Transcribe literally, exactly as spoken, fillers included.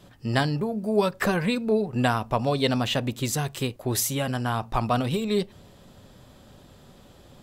na ndugu wa karibu na pamoja na mashabiki zake kuhusiana na pambano hili.